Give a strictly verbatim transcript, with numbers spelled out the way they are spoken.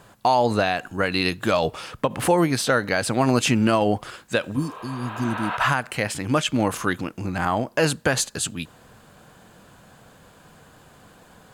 all that ready to go. But before we get started, guys, I want to let you know that we are going to be podcasting much more frequently now, as best as we